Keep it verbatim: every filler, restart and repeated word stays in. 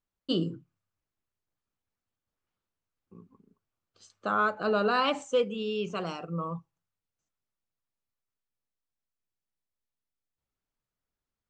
I. Sta... Allora, la S di Salerno.